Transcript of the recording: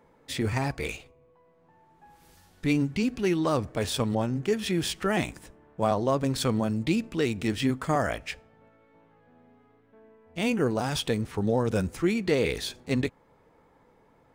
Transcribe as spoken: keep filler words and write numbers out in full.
makes you happy. Being deeply loved by someone gives you strength, while loving someone deeply gives you courage. Anger lasting for more than three days indicates